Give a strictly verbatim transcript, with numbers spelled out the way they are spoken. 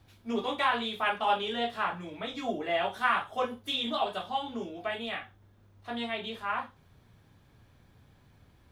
หนูต้องการรีฟันตอนนี้เลยค่ะหนูไม่อยู่แล้วค่ะคนจีนเพิ่งออกจากห้องหนูไปเนี่ยทำยังไงดีคะ